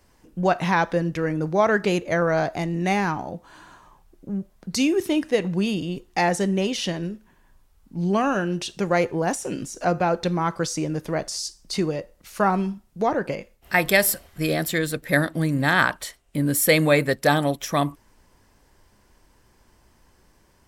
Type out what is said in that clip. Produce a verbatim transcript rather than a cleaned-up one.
what happened during the Watergate era and now, do you think that we as a nation learned the right lessons about democracy and the threats to it from Watergate? I guess the answer is apparently not, in the same way that Donald Trump